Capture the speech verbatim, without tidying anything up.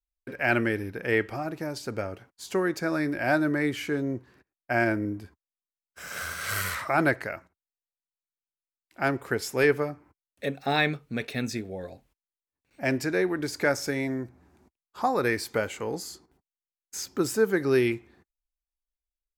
Animated, a podcast about storytelling, animation, and Hanukkah. I'm Chris Leva. And I'm Mackenzie Worrell. And today we're discussing holiday specials, specifically